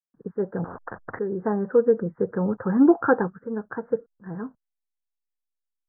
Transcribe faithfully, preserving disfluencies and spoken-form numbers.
있을 경우, 그 이상의 소득이 있을 경우 더 행복하다고 생각하시나요?